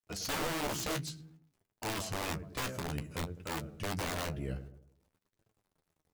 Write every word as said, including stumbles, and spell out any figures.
A several seats also definitely a, a do that idea.